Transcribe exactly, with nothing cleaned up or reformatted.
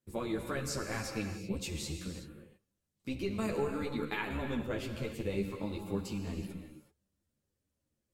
If all your friends start asking, what's your secret? Begin by ordering your at-home impression kit today for only fourteen ninety-five.